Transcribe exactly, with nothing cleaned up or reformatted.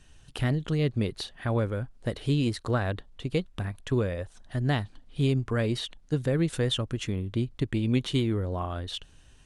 He candidly admits, however, that he is glad to get back to Earth and that he embraced the very first opportunity to be materialized.